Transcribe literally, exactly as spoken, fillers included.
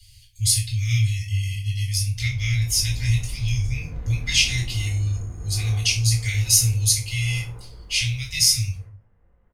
conceitual e, e de divisão do trabalho, etcétera, a gente falou, vamos, vamos pescar aqui o, os elementos musicais dessa música que chamam a atenção.